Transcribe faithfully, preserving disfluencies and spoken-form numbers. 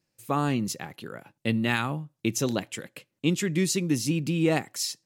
defines Acura. And now it's electric. Introducing the Z D X,